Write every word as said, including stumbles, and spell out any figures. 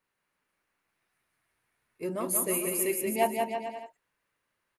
Eu não sei, eu sei que minha